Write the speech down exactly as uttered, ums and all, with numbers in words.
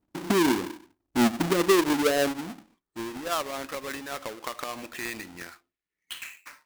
kuteera okugaba obuyambi eri abantu abalina akawuka ka mukenenya.